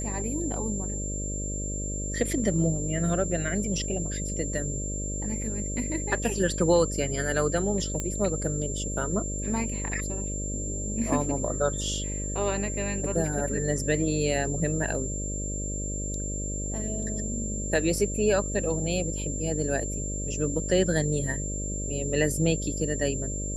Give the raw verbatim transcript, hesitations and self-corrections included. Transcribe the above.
عليهم لأول مرة. خفة دمهم يا نهار أبيض، أنا عندي مشكلة مع خفة الدم. أنا كمان. حتى في الارتباط يعني أنا لو دمه مش خفيف ما بكملش، فاهمة؟ معاكي حق بصراحة. اه ما بقدرش. اه أنا كمان برضه في ده فترة. بالنسبة لي مهمة قوي. آم، طب يا ستي، ايه أكتر أغنية بتحبيها دلوقتي مش بتبطلي تغنيها، م- ملازماكي كده دايما؟